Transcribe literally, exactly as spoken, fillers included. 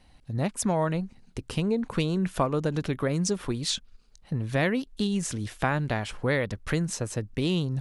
The next morning, the king and queen followed the little grains of wheat and very easily found out where the princess had been.